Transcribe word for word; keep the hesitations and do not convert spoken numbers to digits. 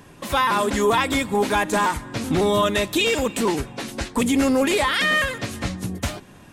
Faa ujuagi kukata, muone kiu tu kujinunulia.